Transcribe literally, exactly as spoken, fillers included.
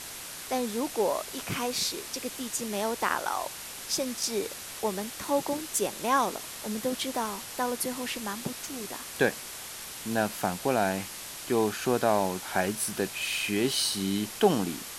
但如果一开始这个地基没有打牢，甚至我们偷工减料了，我们都知道到了最后是瞒不住的。对，那反过来就说到孩子的学习动力，